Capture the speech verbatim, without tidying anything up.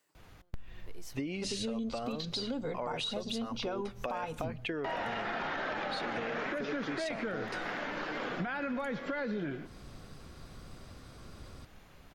These the Union speech delivered by President Joe by Biden. Of, so Mister Speaker, sampled. Madam Vice President.